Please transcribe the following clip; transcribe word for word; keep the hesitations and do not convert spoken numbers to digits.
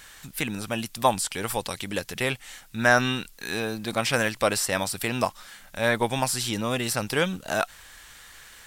filmene som er litt vanskeligere å få tak i billetter til, men uh, du kan generelt bare se masse film da. Uh, gå på masse kinoer i sentrum. Uh,